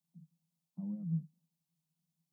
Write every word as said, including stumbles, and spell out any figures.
However,